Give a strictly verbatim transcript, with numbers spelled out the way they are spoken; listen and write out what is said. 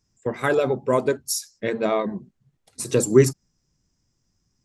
for high-level products and um, such as whiskey.